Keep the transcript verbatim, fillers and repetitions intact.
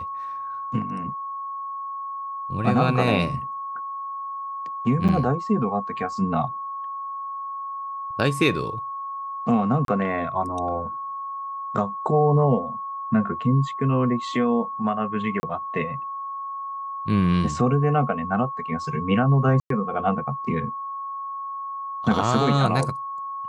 うんうん。あ、俺はなんかね、ね、有名なうん、大聖堂があった気がすんな。大聖堂。うん、なんかね、あの、学校の、なんか建築の歴史を学ぶ授業があって、うんうで、ん。それでなんかね、習った気がする。ミラノ大聖堂だかなんだかっていう、なんかすごいね、あああ、なんの、か、